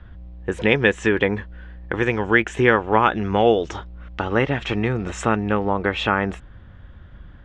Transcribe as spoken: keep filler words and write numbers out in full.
His name is soothing. Everything reeks here of rotten mold. By late afternoon, the sun no longer shines.